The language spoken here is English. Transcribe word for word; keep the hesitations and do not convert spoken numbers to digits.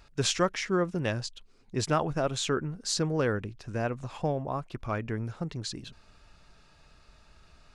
The structure of the nest is not without a certain similarity to that of the home occupied during the hunting season.